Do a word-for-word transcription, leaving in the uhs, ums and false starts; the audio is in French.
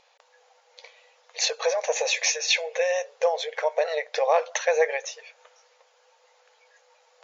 Il se présente à sa succession dès dans une campagne électorale très agressive.